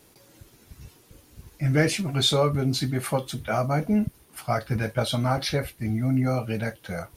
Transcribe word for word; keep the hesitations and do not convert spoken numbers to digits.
In welchem Ressort würden Sie bevorzugt arbeiten?, fragte der Personalchef den Junior-Redakteur.